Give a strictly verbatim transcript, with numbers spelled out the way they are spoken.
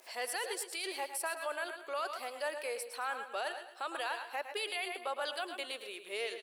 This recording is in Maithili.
Hazel steel hexagonal cloth hanger के स्थान पर हमरा हैप्पीडेंट बबलगम डिलीवरी भेल।